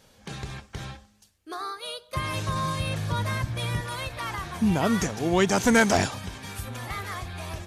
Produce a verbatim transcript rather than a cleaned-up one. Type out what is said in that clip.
なんで思い出せねえんだよ。